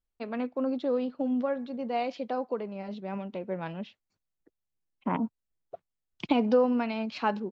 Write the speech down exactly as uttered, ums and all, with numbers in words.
মানে কোনো কিছু ওই হোমওয়ার্ক যদি দেয় সেটাও করে নিয়ে আসবে, এমন টাইপের মানুষ। হ্যাঁ, একদম মানে সাধু।